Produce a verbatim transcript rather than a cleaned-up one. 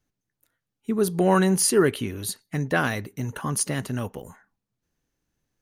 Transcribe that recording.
He was born in Syracuse and died in Constantinople.